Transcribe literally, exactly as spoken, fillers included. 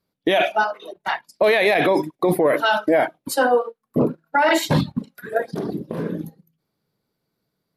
Yeah. About the impact. Oh yeah, yeah. Go, go for it. Um, yeah. So, Crush.